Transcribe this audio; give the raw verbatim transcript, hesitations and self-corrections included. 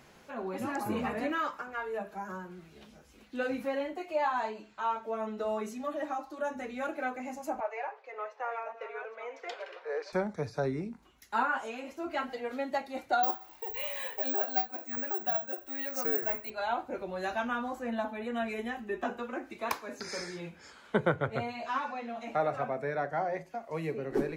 Pero bueno, es así, aquí no han habido cambios así. Lo diferente que hay a cuando hicimos el house tour anterior, creo que es esa zapatera, que no estaba anteriormente. Esa que está allí. Ah, esto que anteriormente aquí estaba, la, la cuestión de los dardos tuyos cuando sí. practicábamos, pero como ya ganamos en la feria navideña de tanto practicar, pues súper bien. eh, ah, bueno. Esta... Ah, la zapatera acá, esta. Oye, sí. pero que